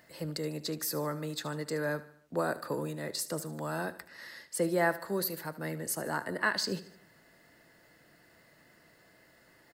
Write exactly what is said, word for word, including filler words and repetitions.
him doing a jigsaw and me trying to do a work call, you know, it just doesn't work. So yeah, of course we've had moments like that. And actually